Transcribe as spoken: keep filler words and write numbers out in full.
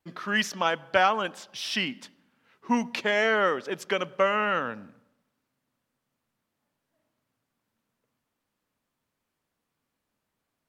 increase my balance sheet. Who cares? It's going to burn.